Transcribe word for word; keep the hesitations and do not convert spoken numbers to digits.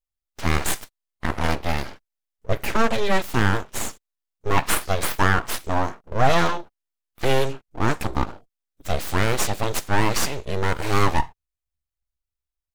test of again. Recording your thoughts makes these thoughts more real and workable. The flash of inspiration you might have it.